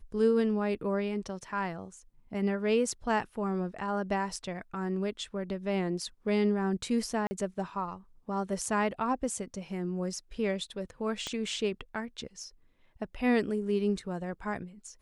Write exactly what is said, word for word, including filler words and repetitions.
blue and white oriental tiles, and a raised platform of alabaster on which were divans ran round two sides of the hall, while the side opposite to him was pierced with horseshoe-shaped arches, apparently leading to other apartments.